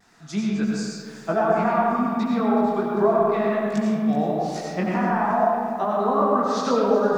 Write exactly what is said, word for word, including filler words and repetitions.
Jesus, about how he deals with broken people and how uh, love restores